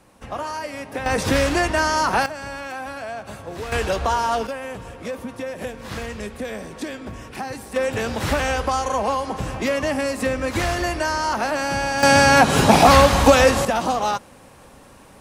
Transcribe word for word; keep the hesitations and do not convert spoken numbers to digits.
رايته شلناها والطاغي يفتهم من تهجم حزن مخيبرهم ينهزم قلناها حب الزهرة